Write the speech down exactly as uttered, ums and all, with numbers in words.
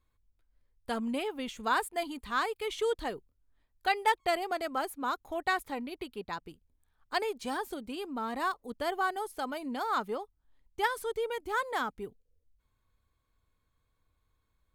તમને વિશ્વાસ નહીં થાય કે શું થયું! કંડક્ટરે મને બસમાં ખોટા સ્થળની ટિકિટ આપી અને જ્યાં સુધી મારા ઉતરવાનો સમય ન આવ્યો ત્યાં સુધી મેં ધ્યાન ન આપ્યું!